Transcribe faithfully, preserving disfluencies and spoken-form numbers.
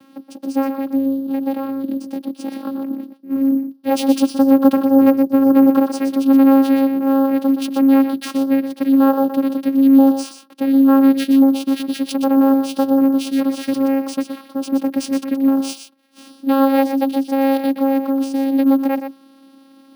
Přece základní liberální instituce zároveň. Větší často zakotování demokracie, to znamená, že je tam třeba nějaký člověk, který má autoritativní moc, který má větší moc, než když je třeba daná ústavou, nebo si ji rozšiřuje, jak se jsme taky svědky u nás. No a já jsem taky jako jakousi demokrat.